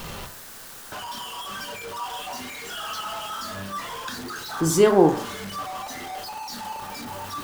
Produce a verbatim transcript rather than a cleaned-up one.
Zéro.